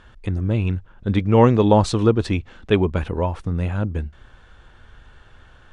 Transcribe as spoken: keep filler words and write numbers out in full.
In the main, and ignoring the loss of liberty, they were better off than they had been.